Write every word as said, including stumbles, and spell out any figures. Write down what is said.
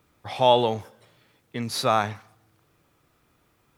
hollow inside.